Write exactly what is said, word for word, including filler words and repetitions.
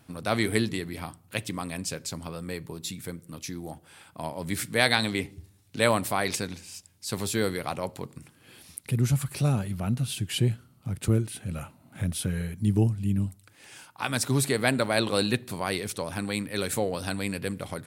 Og der er vi jo heldige, at vi har rigtig mange ansatte, som har været med i både ti, femten og tyve år. Og, og vi, hver gang vi laver en fejl, så, så forsøger vi at rette op på den. Kan du så forklare Evanders succes aktuelt, eller hans øh, niveau lige nu? Ej, man skal huske, at Evander var allerede lidt på vej i efteråret. Han var en, eller i foråret, han var en af dem, der holdt